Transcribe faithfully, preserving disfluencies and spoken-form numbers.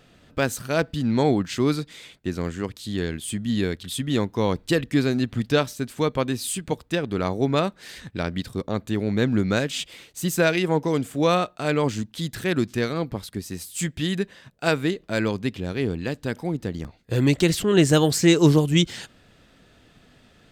passe rapidement à autre chose. Des injures qu'il euh, subit, euh, qu'il subit encore quelques années plus tard, cette fois par des supporters de la Roma. L'arbitre interrompt même le match. Si ça arrive encore une fois, alors je quitterai le terrain parce que c'est stupide, avait alors déclaré euh, l'attaquant italien. Euh, mais quelles sont les avancées aujourd'hui ?